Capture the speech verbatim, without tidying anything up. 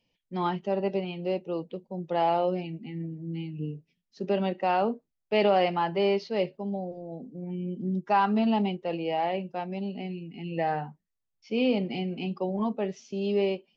no va a estar dependiendo de productos comprados en, en el supermercado, pero además de eso es como un, un cambio en la mentalidad, un cambio en, en- en la, sí, en, en, en cómo uno percibe.